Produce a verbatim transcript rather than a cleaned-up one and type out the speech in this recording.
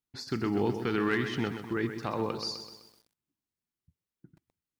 to the World Federation of Great Towers.